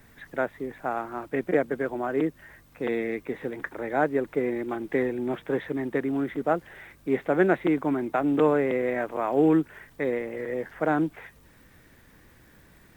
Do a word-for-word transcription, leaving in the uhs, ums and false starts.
gràcies a Pepe, a Pepe Gomarit, que, que és l'encarregat i el que manté el nostre cementeri municipal. Y estaban así comentando eh, Raúl, eh, Fran,